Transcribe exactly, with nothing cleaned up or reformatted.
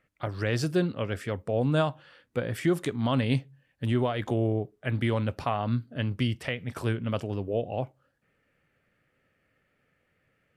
a resident or if you're born there. But if you've got money and you want to go and be on the Palm and be technically out in the middle of the water,